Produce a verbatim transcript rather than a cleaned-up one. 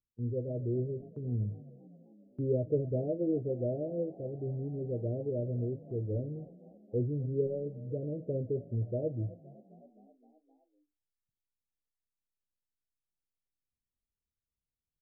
Um jogador assim, que acordava e ia jogar, estava dormindo e ia jogar, virava noite jogando. Hoje em dia já não tanto assim, sabe?